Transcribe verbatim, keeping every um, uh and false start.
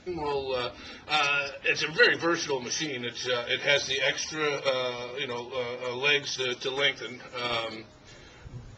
Well, uh, uh, it's a very versatile machine. It's, uh, it has the extra, uh, you know, uh, legs to, to lengthen. Um,